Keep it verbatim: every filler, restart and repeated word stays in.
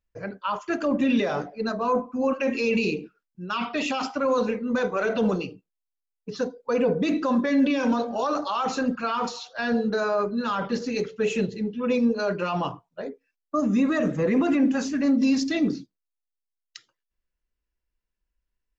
And after Kautilya, in about two hundred A D, Natya Shastra was written by Bharata Muni. It's a quite a big compendium on all arts and crafts and uh, you know, artistic expressions, including uh, drama, right? So we were very much interested in these things.